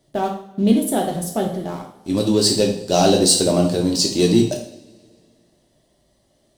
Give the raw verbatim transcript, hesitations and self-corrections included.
තා මෙලෙස අදහස් පළ කළා. ඉමදුව සිට ගාල්ල දිස්ත්‍රික්ක ගමන් කරමින් සිටියේදී